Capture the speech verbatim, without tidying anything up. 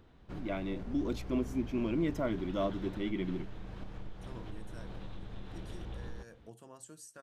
Yani bu açıklama sizin için umarım yeterlidir. Daha da detaya girebilirim. Tamam, yeterli. Peki e, otomasyon sistemleri